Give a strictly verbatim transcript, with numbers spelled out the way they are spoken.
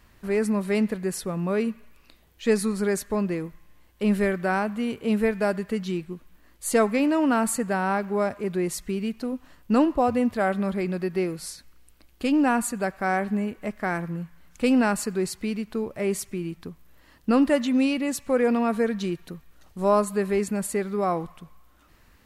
vez no ventre de sua mãe? Jesus respondeu: Em verdade, em verdade te digo, se alguém não nasce da água e do Espírito, não pode entrar no reino de Deus. Quem nasce da carne é carne, quem nasce do Espírito é Espírito. Não te admires por eu não haver dito, vós deveis nascer do alto.